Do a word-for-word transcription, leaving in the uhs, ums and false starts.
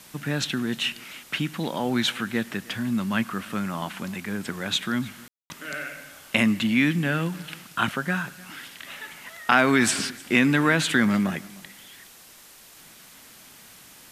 Oh, Pastor Rich, people always forget to turn the microphone off when they go to the restroom. And do you know, I forgot. I was in the restroom and I'm like,